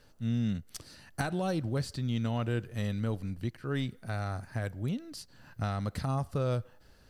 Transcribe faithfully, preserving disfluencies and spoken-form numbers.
Mm. Adelaide, Western United and Melbourne Victory uh, had wins. Uh, Macarthur